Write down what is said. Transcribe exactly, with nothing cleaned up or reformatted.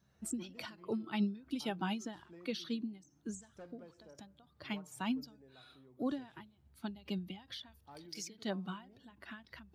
Snake um ein möglicherweise abgeschriebenes Sachbuch, das dann doch keins sein soll, oder eine von der Gewerkschaft kritisierte Wahlplakatkampagne